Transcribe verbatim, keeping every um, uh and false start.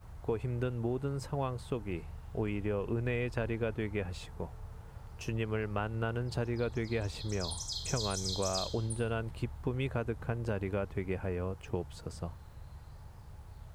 고 힘든 모든 상황 속이 오히려 은혜의 자리가 되게 하시고 주님을 만나는 자리가 되게 하시며 평안과 온전한 기쁨이 가득한 자리가 되게 하여 주옵소서.